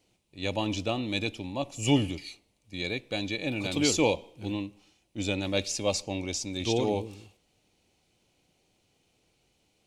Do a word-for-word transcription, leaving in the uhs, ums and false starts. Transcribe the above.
yabancıdan medet ummak zuldür diyerek bence en önemlisi o. Bunun evet. üzerine belki Sivas Kongresi'nde işte Doğru. o